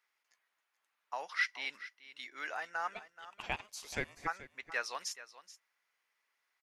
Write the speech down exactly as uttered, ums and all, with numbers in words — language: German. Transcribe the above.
Auch stehen die Öleinnahmen im Zusammenhang mit der sonst